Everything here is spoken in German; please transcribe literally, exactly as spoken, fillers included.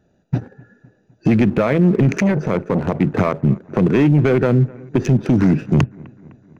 Sie gedeihen in Vielzahl von Habitaten, von Regenwäldern bis hin zu Wüsten.